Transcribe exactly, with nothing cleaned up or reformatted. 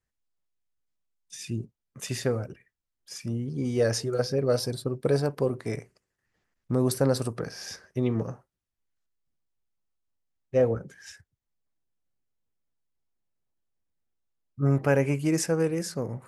Sí, sí se vale. Sí, y así va a ser, va a ser sorpresa porque me gustan las sorpresas. Y ni modo, te aguantes. Mm, ¿Para qué quieres saber eso?